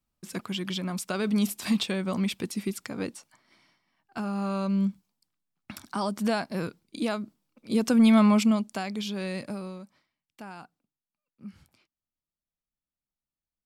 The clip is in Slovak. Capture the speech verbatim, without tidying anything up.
akože k ženám v stavebníctve, čo je veľmi špecifická vec. Um, ale teda ja, ja to vnímam možno tak, že uh, tá